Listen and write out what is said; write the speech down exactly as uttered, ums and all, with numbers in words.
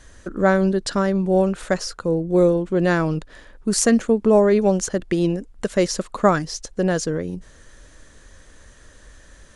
round a time-worn fresco world-renowned, whose central glory once had been the face of Christ the Nazarene.